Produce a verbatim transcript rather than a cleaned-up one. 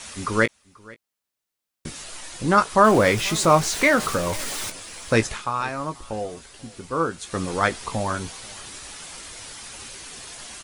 Great, great. Not far away, she saw a scarecrow placed high on a pole to keep the birds from the ripe corn.